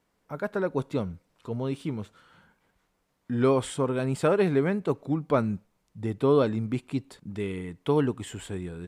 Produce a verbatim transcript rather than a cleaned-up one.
acá está la cuestión. Como dijimos, los organizadores del evento culpan de todo a Limp Bizkit, de todo lo que sucedió, de